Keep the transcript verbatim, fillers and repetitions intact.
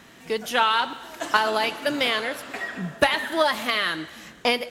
Good job. I like the manners. Bethlehem. And